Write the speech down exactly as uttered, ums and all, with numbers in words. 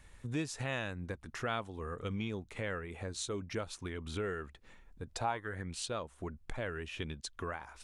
This hand that the traveler Emile Carey has so justly observed that Tiger himself would perish in its grasp.